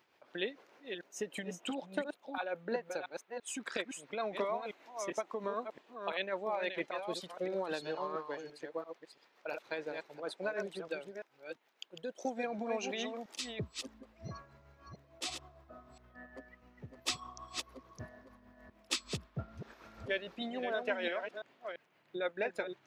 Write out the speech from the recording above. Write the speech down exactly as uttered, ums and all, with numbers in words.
C'est une tourte à la blette sucrée. Donc là encore, c'est pas commun, rien à voir avec les tartes au citron, à la meringue, ouais, je ne sais quoi, à la fraise, à la framboise, qu'on a l'habitude de trouver en boulangerie. Il y a des pignons à l'intérieur. La blette